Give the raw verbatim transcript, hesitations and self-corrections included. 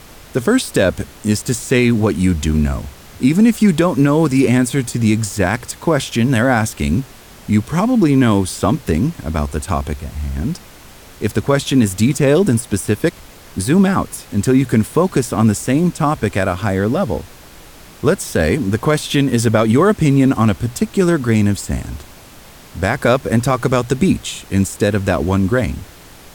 The first step is to say what you do know. Even if you don't know the answer to the exact question they're asking, you probably know something about the topic at hand. If the question is detailed and specific, zoom out until you can focus on the same topic at a higher level. Let's say the question is about your opinion on a particular grain of sand. Back up and talk about the beach instead of that one grain.